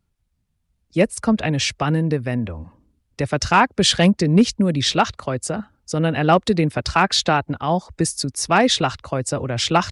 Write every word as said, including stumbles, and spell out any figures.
Jetzt kommt eine spannende Wendung. Der Vertrag beschränkte nicht nur die Schlachtkreuzer, sondern erlaubte den Vertragsstaaten auch, bis zu zwei Schlachtkreuzer oder Schlacht